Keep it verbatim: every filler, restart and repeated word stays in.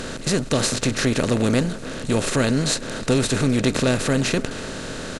Is it thus that you treat other women, your friends, those to whom you declare friendship?